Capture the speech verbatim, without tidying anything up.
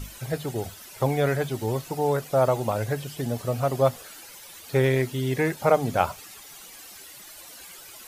해주고 격려를 해주고 수고했다라고 말을 해줄 수 있는 그런 하루가 되기를 바랍니다.